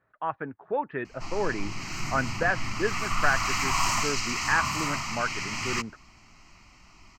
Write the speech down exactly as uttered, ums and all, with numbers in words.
often quoted authority on best business practices to serve the affluent market, including